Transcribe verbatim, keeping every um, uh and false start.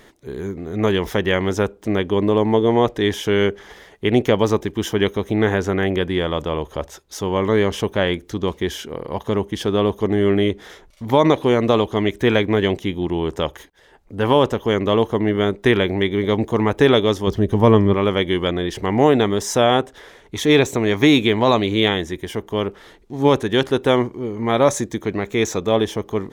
nagyon fegyelmezettnek gondolom magamat, és én inkább az a típus vagyok, aki nehezen engedi el a dalokat. Szóval nagyon sokáig tudok és akarok is a dalokon ülni. Vannak olyan dalok, amik tényleg nagyon kigurultak. De voltak olyan dalok, amiben tényleg még, még amikor már tényleg az volt, mikor valamivel a levegőben is már majdnem összeállt, és éreztem, hogy a végén valami hiányzik, és akkor volt egy ötletem, már azt hittük, hogy már kész a dal, és akkor